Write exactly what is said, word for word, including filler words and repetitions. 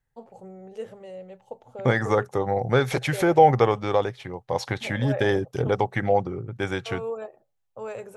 pour me lire mes, mes propres euh, cours. Exactement. Mais fais- tu fais Euh, donc de la, de la lecture parce que tu lis ouais, tes- tes- les exactement. documents de, des études. Euh, ouais, ouais,